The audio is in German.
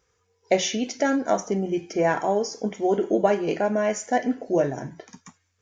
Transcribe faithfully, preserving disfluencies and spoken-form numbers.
Er schied dann aus dem Militär aus und wurde Oberjägermeister in Kurland.